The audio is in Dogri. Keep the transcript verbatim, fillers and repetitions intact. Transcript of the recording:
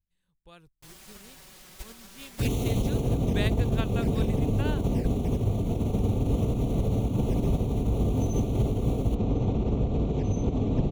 पर तुसें पं'जें मिंटें च बैंक खाता खोह्ल्ली दित्ता?